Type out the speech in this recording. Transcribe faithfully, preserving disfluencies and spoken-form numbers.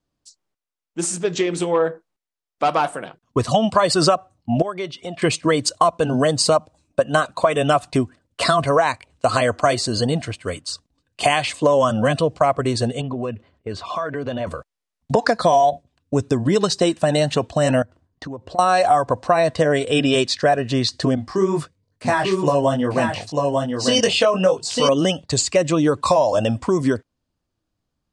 This has been James Orr. Bye-bye for now. With home prices up, mortgage interest rates up, and rents up, but not quite enough to counteract the higher prices and interest rates, cash flow on rental properties in Inglewood is harder than ever. Book a call with the Real Estate Financial Planner to apply our proprietary eighty-eight strategies to improve cash improve flow on your cash rental. Flow on your See rental. The show notes See. for a link to schedule your call and improve your